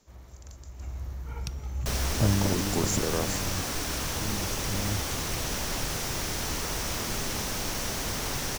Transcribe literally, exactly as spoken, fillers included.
Кофе раф.